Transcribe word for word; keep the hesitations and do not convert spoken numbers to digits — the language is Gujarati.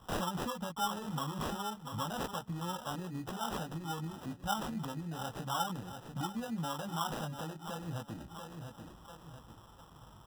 સંશોધકોએ મનુષ્યો, વનસ્પતિઓ અને નીચલા સજીવોની ઇતિહાસી જમીન રચનાઓને બુલિયન મોડેલમાં સંકલિત કરી હતી.